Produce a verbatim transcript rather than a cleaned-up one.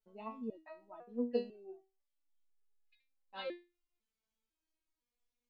Con gái giờ tặng quà cho thú cưng luôn rồi. Rồi